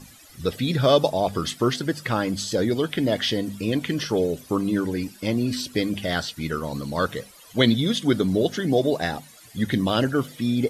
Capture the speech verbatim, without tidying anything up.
The FeedHub offers first-of-its-kind cellular connection and control for nearly any spin cast feeder on the market. When used with the Moultrie mobile app, you can monitor feed